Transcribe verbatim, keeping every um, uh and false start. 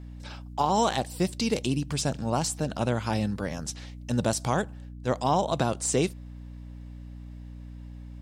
All at fifty to eighty percent less than other high-end brands. And the best part? They're all about safe,